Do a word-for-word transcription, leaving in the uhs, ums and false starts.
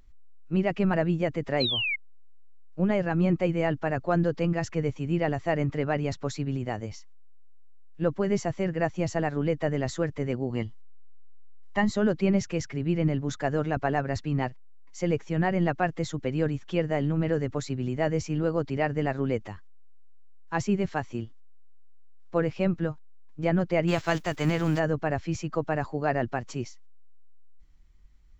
Mira qué maravilla te traigo. Una herramienta ideal para cuando tengas que decidir al azar entre varias posibilidades. Lo puedes hacer gracias a la ruleta de la suerte de Google. Tan solo tienes que escribir en el buscador la palabra spinar, seleccionar en la parte superior izquierda el número de posibilidades y luego tirar de la ruleta. Así de fácil. Por ejemplo, ya no te haría falta tener un dado para físico para jugar al parchís.